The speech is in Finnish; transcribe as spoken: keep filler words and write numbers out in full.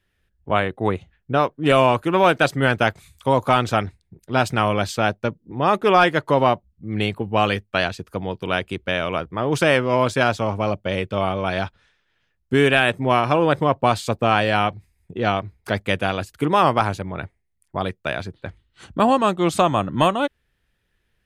vai kui? No joo, kyllä voin tässä myöntää koko kansan läsnä ollessa, että mä oon kyllä aika kova niin kuin valittaja, sit kun mulla tulee kipeä olo. Mä usein oon siellä sohvalla peitoalla ja pyydän, että mua, haluan, että mua passataan ja, ja kaikkea tällaista. Kyllä mä oon vähän semmoinen valittaja sitten. Mä huomaan kyllä saman. Mä oon aika